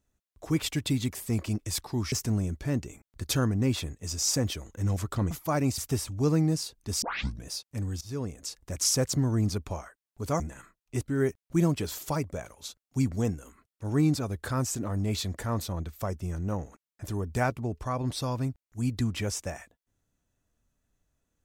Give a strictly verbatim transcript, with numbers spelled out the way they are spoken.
Quick strategic thinking is crucial. Consistently impending. Determination is essential in overcoming. Fighting this willingness, decisiveness, and resilience that sets Marines apart. With our them, in Spirit, we don't just fight battles, we win them. Marines are the constant our nation counts on to fight the unknown. And through adaptable problem solving, we do just that.